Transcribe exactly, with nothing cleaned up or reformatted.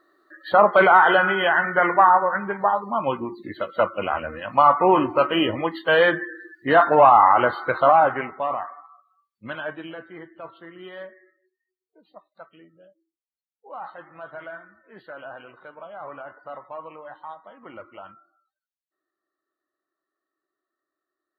شرط الأعلمية عند البعض وعند البعض ما موجود في شرط الأعلمية. ما طول فقيه مجتهد يقوى على استخراج الفرع من أدلته التفصيلية يصح تقليده. واحد مثلا يسأل أهل الخبرة يا هو الأكثر فضل وإحاطة، يقول له فلان